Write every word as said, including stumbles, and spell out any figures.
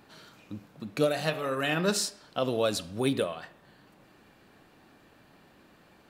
We've got to have her around us, otherwise we die.